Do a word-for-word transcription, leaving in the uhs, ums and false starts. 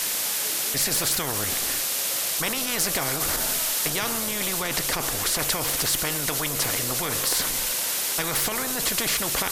This is the story. Many years ago, a young newlywed couple set off to spend the winter in the woods. They were following the traditional pattern